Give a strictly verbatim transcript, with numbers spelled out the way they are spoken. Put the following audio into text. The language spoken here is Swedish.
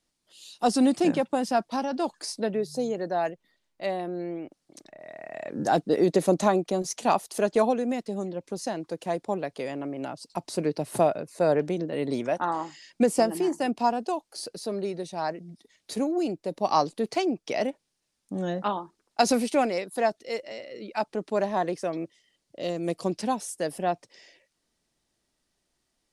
Alltså nu tänker jag på en så här paradox när du säger det där um, att, utifrån tankens kraft. För att jag håller med till hundra procent och Kai Pollak är ju en av mina absoluta för, förebilder i livet. Ja, men sen finns det en paradox som lyder så här: tro inte på allt du tänker. Nej. Ja. Alltså förstår ni? För att eh, apropå det här liksom eh, med kontraster, för att